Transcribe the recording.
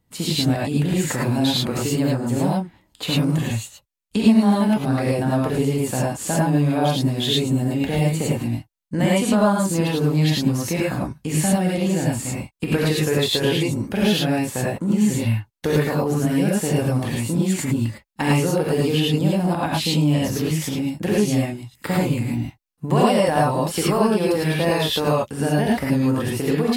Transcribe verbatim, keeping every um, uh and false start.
тактично и близко к нашим повседневным делам, чем мудрость. Именно она помогает нам определиться с самыми важными жизненными приоритетами, найти баланс между внешним успехом и самореализацией и почувствовать, что жизнь проживается не зря. Только узнается эта мудрость не из книг, а из опыта ежедневного общения с близкими, друзьями, коллегами. Более того, психологи утверждают, что задатками мудрости любой